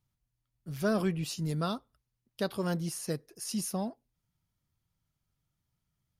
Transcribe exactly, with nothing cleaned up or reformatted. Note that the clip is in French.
vingt rue du Cinéma, quatre-vingt-dix-sept, six cents,